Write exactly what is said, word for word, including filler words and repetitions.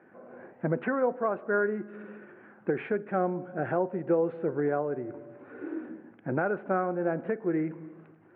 And material prosperity, there should come a healthy dose of reality. And that is found in antiquity